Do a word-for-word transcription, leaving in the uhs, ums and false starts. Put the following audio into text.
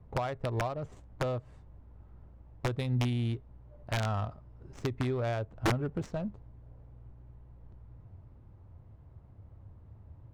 quite a lot of stuff putting the uh, C P U at one hundred percent.